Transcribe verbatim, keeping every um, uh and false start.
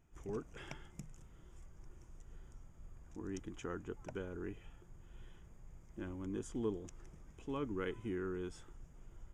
port where you can charge up the battery. Now when this little plug right here is